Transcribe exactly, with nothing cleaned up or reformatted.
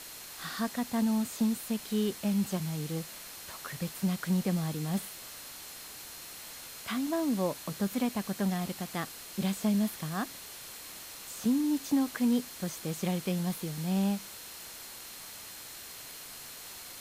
母方の親戚縁者がいる特別な国でもあります。台湾を訪れたことがある方いらっしゃいますか？親日の国として知られていますよね。